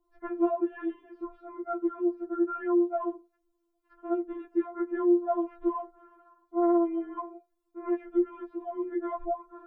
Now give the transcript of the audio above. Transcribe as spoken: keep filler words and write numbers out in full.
Сказал я Иисусом, догнался, когда я узнал, он перед тем, как я узнал, что он не недоумилось слово мегафон.